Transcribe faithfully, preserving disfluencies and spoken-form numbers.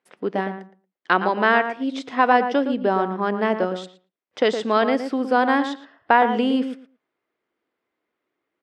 بودند. اما مرد هیچ توجهی به آنها نداشت. چشمان سوزانش بر لیف